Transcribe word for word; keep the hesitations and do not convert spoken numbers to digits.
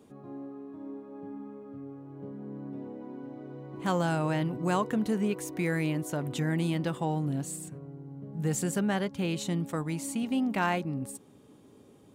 Hello, and welcome to the experience of Journey into Wholeness. This is a meditation for receiving guidance